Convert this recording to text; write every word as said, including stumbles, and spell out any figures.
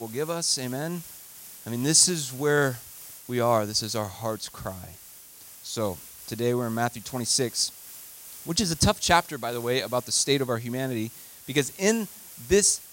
will give us. Amen? I mean, this is where we are. This is our heart's cry. So, today we're in Matthew twenty-six, which is a tough chapter, by the way, about the state of our humanity, because in this